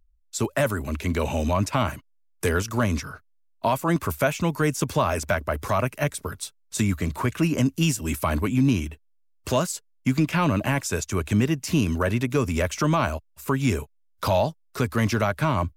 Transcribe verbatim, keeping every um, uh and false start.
so everyone can go home on time. There's Grainger, offering professional-grade supplies backed by product experts so you can quickly and easily find what you need. Plus, you can count on access to a committed team ready to go the extra mile for you. Call, click Grainger dot com,